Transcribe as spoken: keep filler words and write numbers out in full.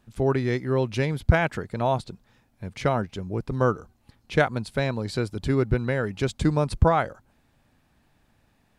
forty-eight-year-old James Patrick in Austin and have charged him with the murder. Chapman's family says the two had been married just two months prior.